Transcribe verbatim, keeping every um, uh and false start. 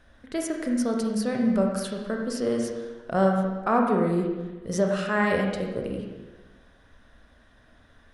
The practice of consulting certain books for purposes of augury is of high antiquity.